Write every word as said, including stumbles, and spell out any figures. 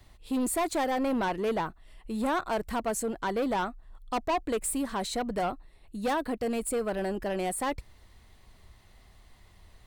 हिंसाचाराने मारलेला ह्या अर्थापासून आलेला अपॉप्लेक्सी हा शब्द या घटनेचे वर्णन करण्यासाठी